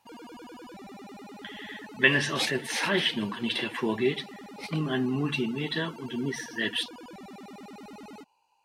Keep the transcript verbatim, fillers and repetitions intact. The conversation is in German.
Wenn es aus der Zeichnung nicht hervorgeht, nimm einen Multimeter und miss selbst.